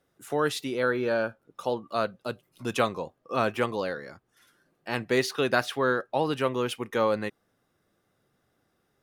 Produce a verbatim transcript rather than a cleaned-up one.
foresty area called uh, uh the jungle, uh jungle area, and basically that's where all the junglers would go, and they